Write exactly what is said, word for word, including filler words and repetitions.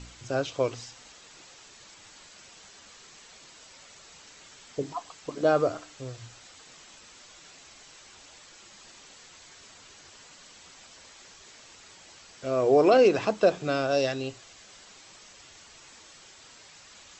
متنساهاش خالص. في المطبخ كلها بقى. مم. اه والله حتى احنا يعني